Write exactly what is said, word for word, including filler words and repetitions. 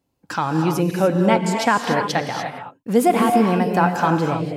com using code NEXTCHAPTER at checkout. Visit happy mammoth dot com today.